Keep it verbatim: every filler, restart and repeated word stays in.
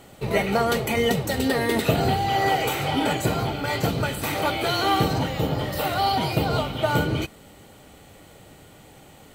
뭐 달랐잖아. 나 정말 정말 슬펐다.